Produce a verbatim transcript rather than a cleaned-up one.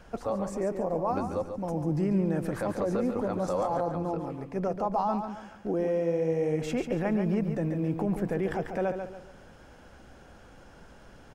خماسيات ورا بعض موجودين في الفتره دي، كنا استعرضناهم قبل كده طبعا، وشيء غني جدا ان يكون في تاريخك ثلاث